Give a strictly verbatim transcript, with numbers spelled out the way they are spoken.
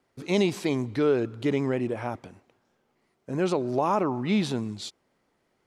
of anything good getting ready to happen. And there's a lot of reasons